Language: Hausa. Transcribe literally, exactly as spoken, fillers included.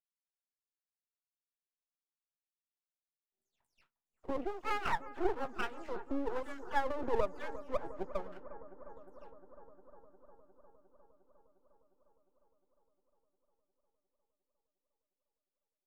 To sun fara yin amfani da su wajen karar da lantarki a kusan.